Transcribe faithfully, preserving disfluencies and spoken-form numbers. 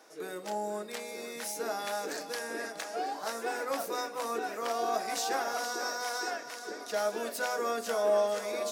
بمونی سرده همه رفقات راهیشن کبوتر و جایی